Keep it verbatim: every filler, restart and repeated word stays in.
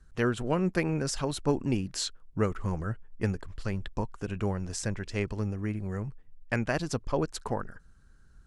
"There's one thing this houseboat needs," wrote Homer in the complaint book that adorned the center table in the reading room, "and that is a poet's corner."